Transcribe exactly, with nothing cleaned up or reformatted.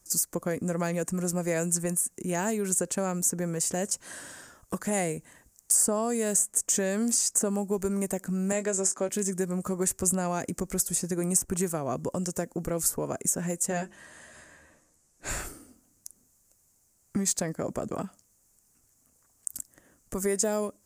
spokojnie, normalnie o tym rozmawiając, więc ja już zaczęłam sobie myśleć, okej, okay, co jest czymś, co mogłoby mnie tak mega zaskoczyć, gdybym kogoś poznała i po prostu się tego nie spodziewała, bo on to tak ubrał w słowa. I słuchajcie, mi szczęka opadła. Powiedział,